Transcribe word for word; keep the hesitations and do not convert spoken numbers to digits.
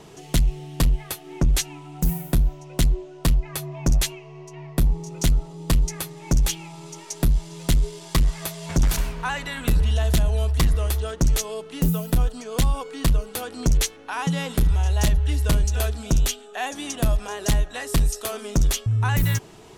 I dey risk the life I want, please don't judge me, oh, please don't judge me, oh, please don't judge me. I dey live my life, please don't judge me. Every day of my life, blessings coming. I dey